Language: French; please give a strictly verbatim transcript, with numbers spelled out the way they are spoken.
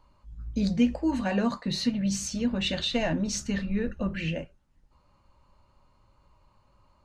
Il découvre alors que celui-ci recherchait un mystérieux objet.